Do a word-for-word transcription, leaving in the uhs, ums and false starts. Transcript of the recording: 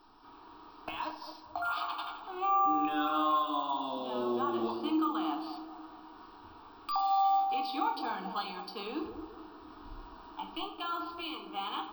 S? No. No, not a single S. It's your turn, player two. I think I'll spin, Vanna.